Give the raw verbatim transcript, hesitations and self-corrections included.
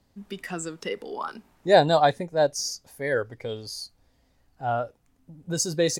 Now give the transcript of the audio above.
because of Table One. Yeah, no, I think that's fair because uh, this is basically